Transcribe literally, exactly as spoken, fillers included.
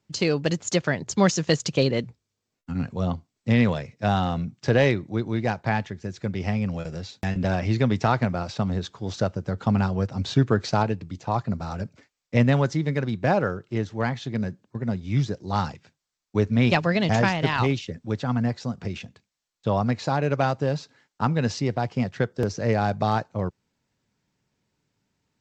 too, but it's different. It's more sophisticated. All right. Well, anyway, um, today we, we got Patrick that's going to be hanging with us, and uh, he's going to be talking about some of his cool stuff that they're coming out with. I'm super excited to be talking about it. And then what's even going to be better is we're actually going to, we're going to use it live with me. Yeah, we're going to try it out. Patient, which I'm an excellent patient. So I'm excited about this. I'm going to see if I can't trip this A I bot or